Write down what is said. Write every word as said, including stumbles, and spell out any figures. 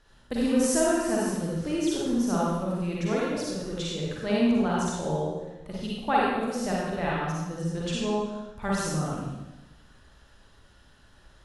But he was so excessively pleased with himself over the adroitness with which he had claimed the last hole that he quite overstepped the bounds of his habitual parsimony.